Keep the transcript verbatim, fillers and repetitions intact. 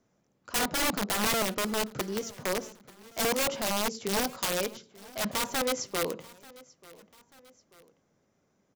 Kampong Neighbourhood Police Post, Anglo-Chinese Junior College, and Pasir Ris Road.